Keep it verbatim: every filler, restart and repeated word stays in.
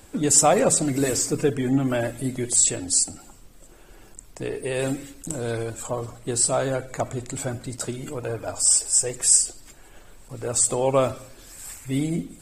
Jesaja, som jeg leste til å begynne med i gudstjenesten, det er eh, fra Jesaja kapittel femtitre, og det er vers seks. Og der står det: Vi